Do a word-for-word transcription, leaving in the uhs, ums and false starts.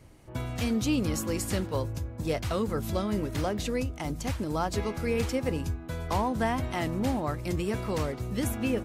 Ingeniously simple, yet overflowing with luxury and technological creativity. All that and more in the Accord. This vehicle